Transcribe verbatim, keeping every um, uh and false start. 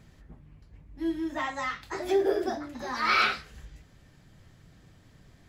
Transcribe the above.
Zuzu zaza. Zuzu zaza.